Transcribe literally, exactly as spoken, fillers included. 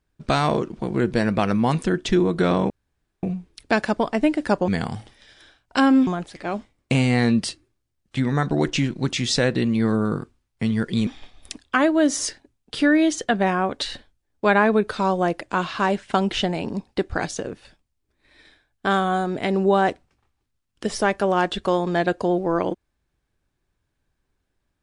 about, what would it have been, about a month or two ago? About a couple, I think a couple. Mail. Um, months ago. And do you remember what you what you said in your in your email? I was curious about what I would call like a high-functioning depressive, um, and what the psychological medical world